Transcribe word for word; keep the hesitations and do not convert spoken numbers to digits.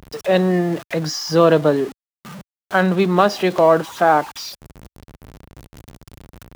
inexorable, and we must record facts.